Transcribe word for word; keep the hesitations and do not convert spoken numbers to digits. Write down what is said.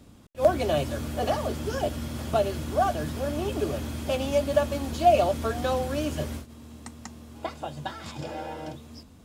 Organizer, and that was good. But his brothers were mean to him, and he ended up in jail for no reason. That was bad.